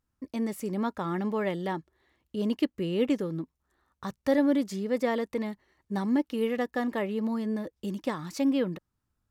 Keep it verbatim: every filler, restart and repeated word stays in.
എന്ന സിനിമ കാണുമ്പോഴെല്ലാം എനിക്ക് പേടി തോന്നും. അത്തരമൊരു ജീവജാലത്തിന് നമ്മെ കീഴടക്കാൻ കഴിയുമോ എന്ന് എനിക്ക് ആശങ്കയുണ്ട്.